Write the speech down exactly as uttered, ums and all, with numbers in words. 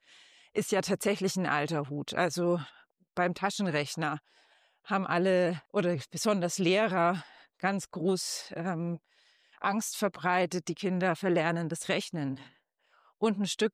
ist ja tatsächlich ein alter Hut. Also beim Taschenrechner haben alle oder besonders Lehrer ganz groß ähm, Angst verbreitet, die Kinder verlernen das Rechnen. Und ein Stück